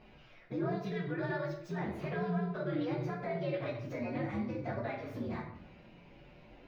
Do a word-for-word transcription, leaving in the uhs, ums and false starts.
의원직을 물러나고 싶지만 새로운 헌법을 위한 첫 단계를 밟기 전에는 안 된다고 밝혔습니다.